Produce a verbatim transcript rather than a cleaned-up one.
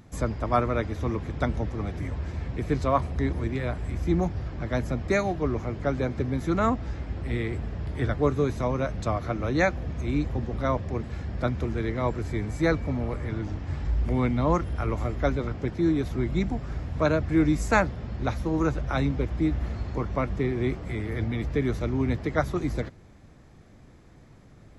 Santa Bárbara, que son los que están comprometidos. Este es el trabajo que hoy día hicimos acá en Santiago con los alcaldes antes mencionados. Eh, el acuerdo es ahora trabajarlo allá y convocados por tanto el delegado presidencial como el gobernador, a los alcaldes respectivos y a su equipo para priorizar las obras a invertir por parte del eh, Ministerio de Salud en este caso y sacar